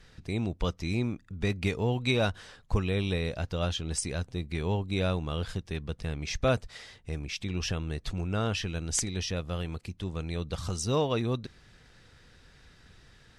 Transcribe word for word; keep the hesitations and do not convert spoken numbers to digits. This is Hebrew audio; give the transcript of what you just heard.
ופרטיים בגיאורגיה, כולל התראה של נשיאת גיאורגיה ומערכת בתי המשפט. הם השתילו שם תמונה של הנשיא לשעבר עם הכיתוב אני עוד אחזור, היוד